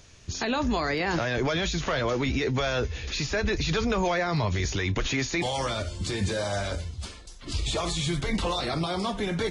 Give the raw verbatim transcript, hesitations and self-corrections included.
I love Maura, yeah. I know. Well, you know she's very well. We, well, she said that she doesn't know who I am, obviously, but she has seen. Maura did. Uh, she, obviously, she was being polite. I'm not, I'm not being a bitch.